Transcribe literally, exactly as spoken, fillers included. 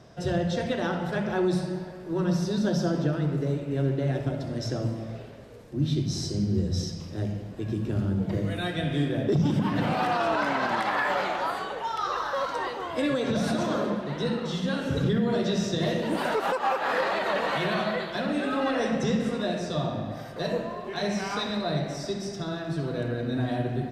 Uh, check it out. In fact, I was, when as soon as I saw Johnny the day the other day, I thought to myself, we should sing this at IckyCon. We're not going to do that. Anyway, the song. Did, did you not hear what I just said? You know, I don't even know what I did for that song. That I sang it like six times or whatever, and then I had a big.